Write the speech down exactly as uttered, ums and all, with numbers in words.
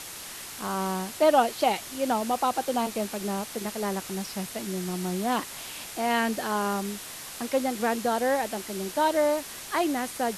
Ah, pero siya, you know, mapapatunayan ko 'yan 'pag na pinakilala ko na siya sa inyo mamaya. And, um, ang kanyang granddaughter at ang kanyang daughter ay nasa